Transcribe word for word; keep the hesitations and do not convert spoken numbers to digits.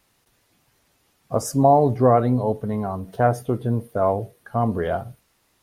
A small draughting opening on Casterton Fell, Cumbria.